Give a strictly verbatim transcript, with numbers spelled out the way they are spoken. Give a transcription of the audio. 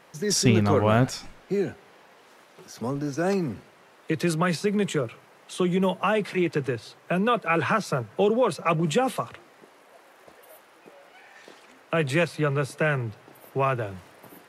Seen a what? Here, small design. It is my signature. So you know I created this, and not Al-Hassan, or worse, Abu Jafar. I guess you understand, Wadan.